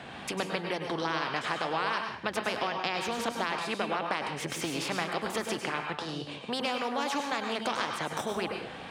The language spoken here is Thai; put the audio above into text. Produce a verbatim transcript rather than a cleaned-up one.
จริงมันเป็นเดือนตุลานะคะแต่ว่ามันจะไปออนแอร์ช่วงสัปดาห์ที่แบบว่าแปดถึงสิบสี่ใช่ไหมก็พฤศจิกาพอดีมีแนวโน้มว่าช่วงนั้นเนี่ยก็อาจจะโควิด